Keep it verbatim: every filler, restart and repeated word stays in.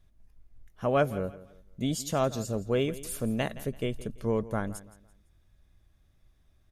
However, these charges are waived for NetVigator broadband.